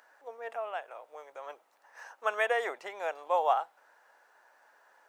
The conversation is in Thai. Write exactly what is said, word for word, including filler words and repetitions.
ก็ไม่เท่าไหร่หรอกมึงแต่มันมันไม่ได้อยู่ที่เงินป่ะวะ